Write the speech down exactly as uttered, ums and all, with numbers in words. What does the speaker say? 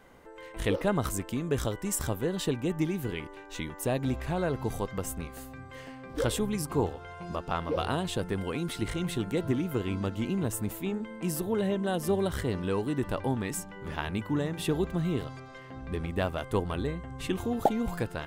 חלקם מחזיקים בכרטיס חבר של Get Delivery שיוצג לקהל הלקוחות בסניף. חשוב לזכור, בפעם הבאה שאתם רואים שליחים של Get Delivery מגיעים לסניפים, עזרו להם לעזור לכם להוריד את העומס והעניקו להם שירות מהיר. במידה והתור מלא, שילחו חיוך קטן.